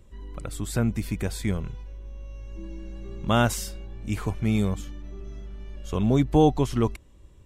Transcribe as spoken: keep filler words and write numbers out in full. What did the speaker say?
para su santificación. Mas, hijos míos, son muy pocos los que